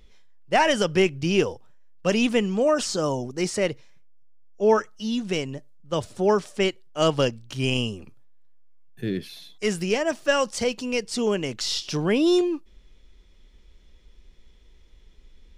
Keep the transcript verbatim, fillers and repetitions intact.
That is a big deal. But even more so, they said, or even the forfeit of a game. Ish. Is the N F L taking it to an extreme?